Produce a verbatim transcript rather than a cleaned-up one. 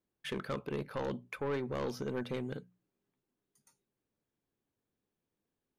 company called Tori Wells Entertainment.